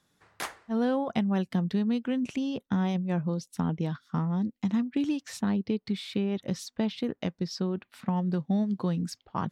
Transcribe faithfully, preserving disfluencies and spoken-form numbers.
Hello and welcome to Immigrantly. I am your host Sadia Khan, and I'm really excited to share a special episode from the Homegoings podcast.